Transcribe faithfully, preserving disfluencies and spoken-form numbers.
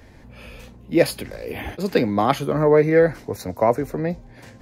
yesterday. I was thinking Mash was on her way here with some coffee for me.